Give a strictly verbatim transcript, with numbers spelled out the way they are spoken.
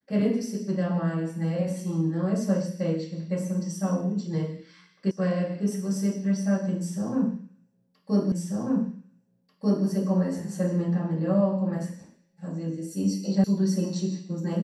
querendo se cuidar mais, né, assim, não é só estética, é questão de saúde, né, porque, é, porque se você prestar atenção, quando, atenção, quando você começa a se alimentar melhor, começa a fazer exercício, e já estudos científicos, né,